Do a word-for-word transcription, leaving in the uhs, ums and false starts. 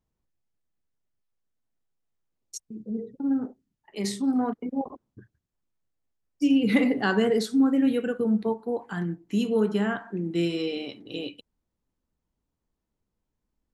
Sí, es un, es un modelo, sí, a ver, es un modelo yo creo que un poco antiguo ya de, eh,